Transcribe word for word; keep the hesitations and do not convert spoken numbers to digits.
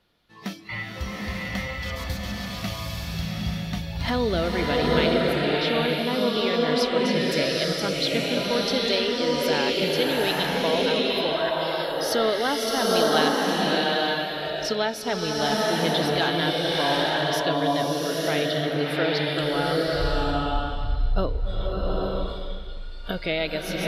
Hello everybody, my name is Leah Choi and I will be your nurse for today. And what's on prescription for today is uh, continuing Fallout four. So last time we left, uh, so last time we left, we had just gotten out of the vault and discovered that we were cryogenically frozen for a while. Oh. Okay, I guess this